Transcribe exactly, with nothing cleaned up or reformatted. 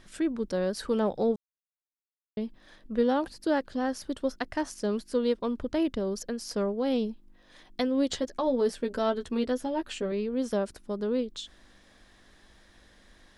freebooters who now over belonged to a class which was accustomed to live on potatoes and sour whey, and which had always regarded meat as a luxury reserved for the rich.